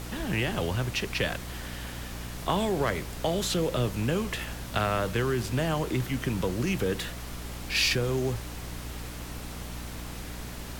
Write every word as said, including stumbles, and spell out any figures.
Oh, yeah, we'll have a chit-chat. All right. Also of note, uh, there is now, if you can believe it, show